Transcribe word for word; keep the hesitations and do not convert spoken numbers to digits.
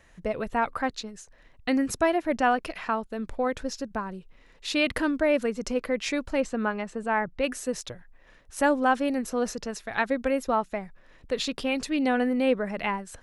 bit without crutches, and in spite of her delicate health and poor twisted body, she had come bravely to take her true place among us as our big sister, so loving and solicitous for everybody's welfare that she came to be known in the neighborhood as